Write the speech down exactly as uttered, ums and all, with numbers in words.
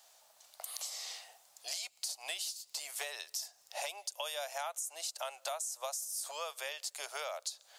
Liebt nicht die Welt, hängt euer Herz nicht an das, was zur Welt gehört.